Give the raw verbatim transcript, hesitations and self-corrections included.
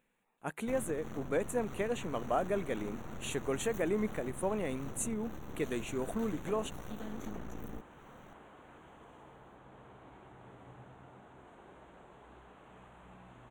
הכלי הזה הוא בעצם קרש עם ארבעה גלגלים שגולשי גלים מקליפורניה המציאו כדי שיוכלו לגלוש